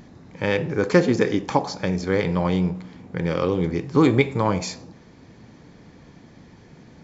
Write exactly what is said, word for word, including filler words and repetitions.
And the catch is that it talks and it's very annoying when you're alone with it so it make noise